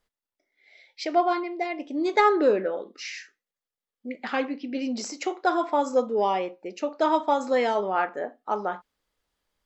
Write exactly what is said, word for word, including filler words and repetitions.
İşte babaannem derdi ki neden böyle olmuş? Halbuki birincisi çok daha fazla dua etti, çok daha fazla yalvardı Allah